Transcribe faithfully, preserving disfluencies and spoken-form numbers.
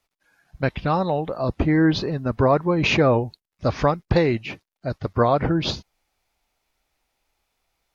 MacDonald appears in the Broadway show "The Front Page" at the Broadhurst